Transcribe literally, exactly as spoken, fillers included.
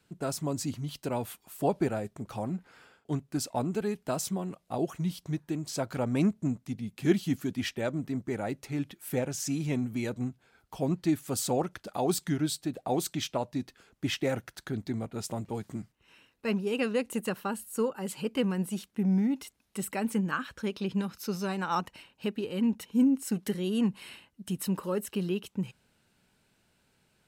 dass man sich nicht darauf vorbereiten kann. Und das andere, dass man auch nicht mit den Sakramenten, die die Kirche für die Sterbenden bereithält, versehen werden konnte, versorgt, ausgerüstet, ausgestattet, bestärkt, könnte man das dann deuten. Beim Jäger wirkt es jetzt ja fast so, als hätte man sich bemüht, das Ganze nachträglich noch zu so einer Art Happy End hinzudrehen, die zum Kreuz gelegten.